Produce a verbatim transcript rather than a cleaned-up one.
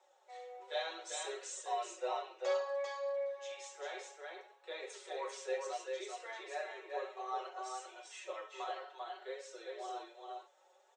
Then six on the G string. Okay, it's four six on the G string. Then you work on a C sharp minor. Okay, so you want to